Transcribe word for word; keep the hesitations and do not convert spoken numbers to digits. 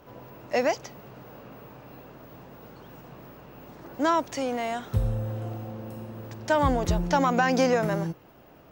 Evet. Ne yaptı yine ya? Tamam hocam, tamam ben geliyorum hemen.